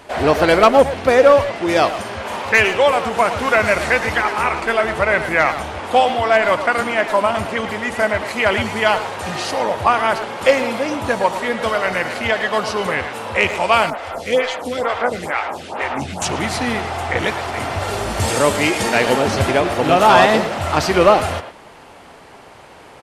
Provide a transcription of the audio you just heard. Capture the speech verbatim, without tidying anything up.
Lo celebramos, pero cuidado. El gol a tu factura energética marque la diferencia. Como la aerotermia Ecodan, que utiliza energía limpia y solo pagas el veinte por ciento de la energía que consumes. Ecodan es tu aerotermia de Mitsubishi Electric. Rocky, Dai Gómez se ha tirado como lo da, ¿eh? Así lo da.